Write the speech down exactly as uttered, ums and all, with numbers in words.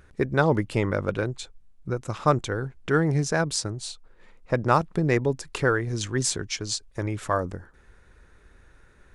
It now became evident that the hunter, during his absence, had not been able to carry his researches any farther.